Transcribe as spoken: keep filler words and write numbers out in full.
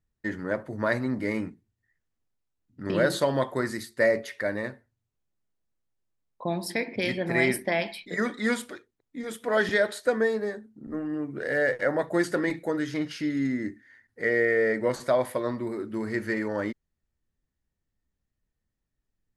mesmo, não é por mais ninguém. Não é Sim, só uma coisa estética, né? com De certeza, não é treino. E, estética. o- e os, e os projetos também, né? Não- é, é uma coisa também que quando a gente, é, igual você estava falando do, do Réveillon aí,